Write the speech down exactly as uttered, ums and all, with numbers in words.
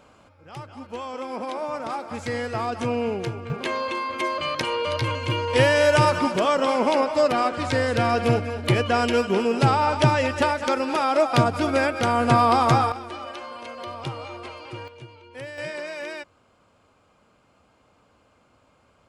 রাখবো রহো রাখছে লাজু એ રાખ ભરો તો રાખશે રાજુ કેદાન ગુણ લાગાય ઠાકર મારો હાથ વેટાણા